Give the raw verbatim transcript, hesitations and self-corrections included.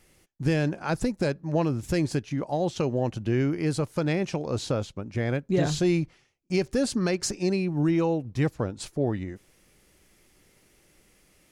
then I think that one of the things that you also want to do is a financial assessment, Janet, yeah. to see if this makes any real difference for you.